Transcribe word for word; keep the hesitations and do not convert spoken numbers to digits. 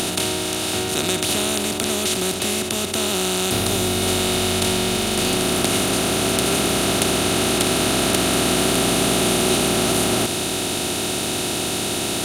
Δεν με πιάνει ύπνος με τίποτα ακόμα.